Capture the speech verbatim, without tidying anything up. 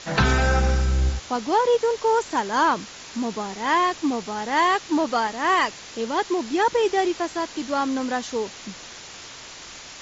خوږواریدونکو سلام، مبارک مبارک مبارک. هیواد مو بیا په اداري فساد کې دوام نمره شو.